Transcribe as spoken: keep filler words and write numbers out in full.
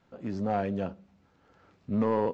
i znanja, no